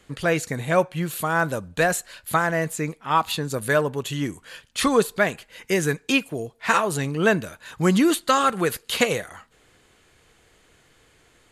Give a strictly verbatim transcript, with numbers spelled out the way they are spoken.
Place can help you find the best financing options available to you. Truist Bank is an equal housing lender. When you start with CARE,